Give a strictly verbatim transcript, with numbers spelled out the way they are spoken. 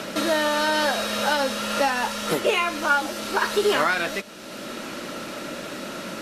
The, uh, the hair ball is flying out. Alright, I think